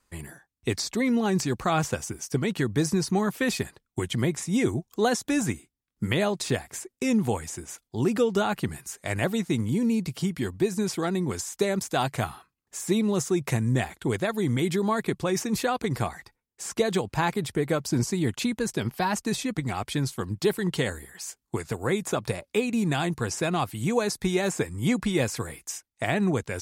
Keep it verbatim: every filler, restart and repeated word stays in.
It streamlines your processes to make your business more efficient, which makes you less busy. Mail checks, invoices, legal documents, and everything you need to keep your business running with Stamps dot com. Seamlessly connect with every major marketplace and shopping cart. Schedule package pickups and see your cheapest and fastest shipping options from different carriers, with rates up to eighty-nine percent off U S P S and U P S rates. And with the